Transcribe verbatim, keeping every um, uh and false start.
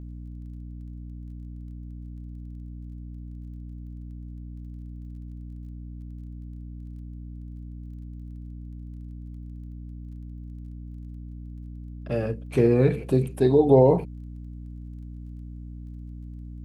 É, porque tem que ter gogó.